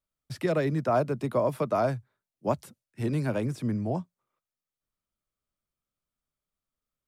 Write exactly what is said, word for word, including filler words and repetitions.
sker der inde i dig, da det går op for dig? What? Henning har ringet til min mor?